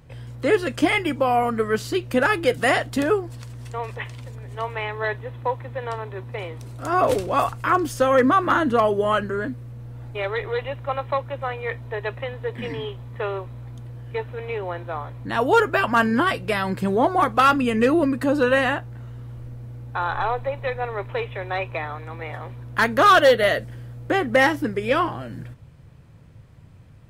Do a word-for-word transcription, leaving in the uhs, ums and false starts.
There's a candy bar on the receipt. Can I get that too? No, no, ma'am. We're just focusing on the pen. Oh, well, I'm sorry. My mind's all wandering. Yeah, we're, we're just going to focus on your the, the pins that you need to get some new ones on. Now, what about my nightgown? Can Walmart buy me a new one because of that? Uh, I don't think they're going to replace your nightgown, no, ma'am. I got it at Bed Bath and Beyond.